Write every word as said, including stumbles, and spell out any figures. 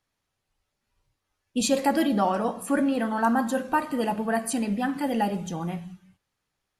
I cercatori d'oro fornirono la maggior parte della popolazione bianca della regione.